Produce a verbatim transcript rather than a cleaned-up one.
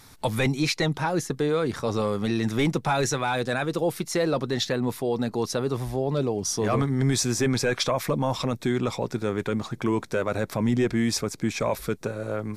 Aber wenn ist denn Pause bei euch? Also, weil in der Winterpause wäre ja dann auch wieder offiziell, aber dann stellen wir vor, dann geht es auch wieder von vorne los. Oder? Ja, wir, wir müssen das immer sehr gestaffelt machen natürlich. Oder? Da wird immer ein bisschen geschaut, wer hat Familie bei uns, wer bei uns arbeitet, ähm,